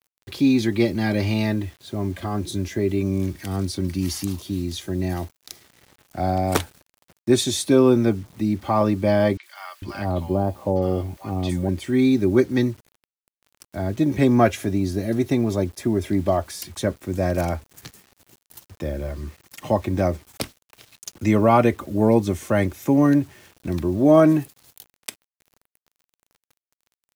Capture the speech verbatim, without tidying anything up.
keys are getting out of hand, so I'm concentrating on some D C keys for now. Uh, this is still in the, the poly bag, uh, Black, uh, Black Hole um, one three, the Whitman. Uh, didn't pay much for these. Everything was like two or three bucks, except for that uh, that um, Hawk and Dove. The Erotic Worlds of Frank Thorne, number one.